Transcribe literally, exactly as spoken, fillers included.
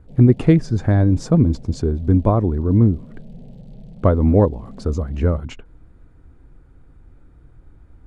and the cases had in some instances been bodily removed, by the Morlocks as I judged.